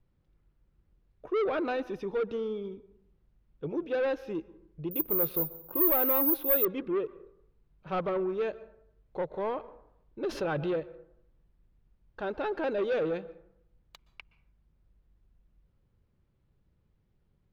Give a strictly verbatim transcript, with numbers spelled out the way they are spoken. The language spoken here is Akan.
Kuruwa nan sisi hɔ din. Emu biara si didipono so. Kuruwa no ahosuo yɛ bibire, habanwuye, kɔkɔɔ, ne sradeɛ. Kantanka na yɛyɛ.